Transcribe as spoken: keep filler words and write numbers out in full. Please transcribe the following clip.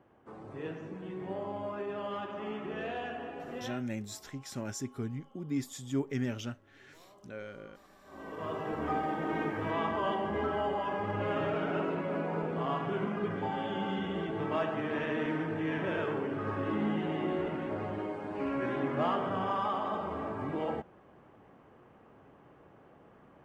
Gens de l'industrie qui sont assez connus ou des studios émergents. Euh...